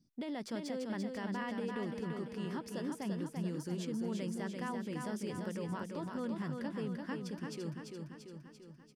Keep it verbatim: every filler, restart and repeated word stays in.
Đây là trò chơi bắn cá ba D đổi thưởng cực kỳ hấp dẫn, giành được nhiều giới chuyên môn đánh giá cao về giao diện và đồ họa tốt hơn hẳn các game khác trên thị trường.